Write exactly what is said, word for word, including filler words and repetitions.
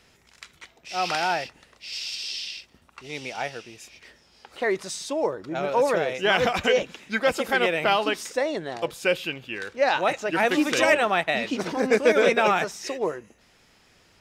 Oh, my eye. Shh. You're gonna give me eye herpes. Carrie, it's a sword. We've oh, been over right. it. Yeah. Not a dick. You've got some kind forgetting. of phallic saying that. obsession here. Yeah. What? It's like I have a vagina on my head. You keep Clearly not. It's a sword.